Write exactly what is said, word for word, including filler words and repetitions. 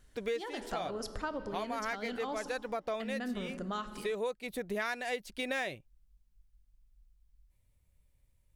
was probably an Italian also, and a member of the mafia.